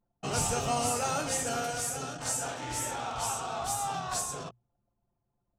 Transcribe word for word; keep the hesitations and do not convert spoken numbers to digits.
استقال من